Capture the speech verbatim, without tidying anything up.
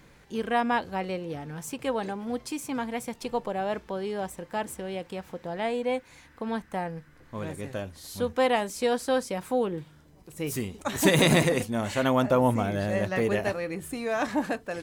y Rama Galeliano. Así que bueno, muchísimas gracias, chicos, por haber podido acercarse hoy aquí a Foto al Aire. ¿Cómo están? Hola, gracias. ¿Qué tal? Súper ansiosos y a full. Sí, sí, sí. No, ya no aguantamos sí, más la, la, la cuenta regresiva hasta el